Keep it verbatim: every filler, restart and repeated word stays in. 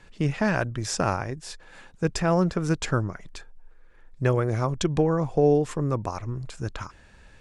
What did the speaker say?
He had, besides, the talent of the termite, knowing how to bore a hole from the bottom to the top.